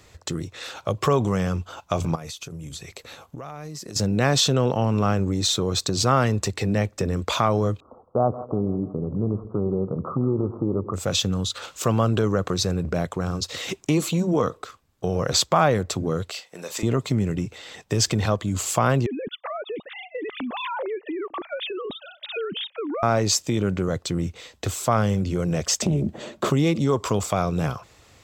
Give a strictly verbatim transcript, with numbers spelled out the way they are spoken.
a program of Maestro Music. Rise is a national online resource designed to connect and empower backstage and administrative and creative theater professionals from underrepresented backgrounds. If you work or aspire to work in the theater community, this can help you find your next project. And if you hire theater professionals, search the Rise Theater Directory to find your next team. Create your profile now.